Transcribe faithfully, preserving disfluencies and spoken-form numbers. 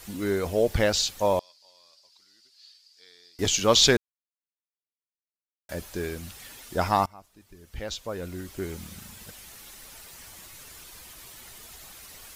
øh, hårde pas og, og, og løbe. Jeg synes også selv, at øh, jeg har haft et øh, pas, hvor jeg løb øh,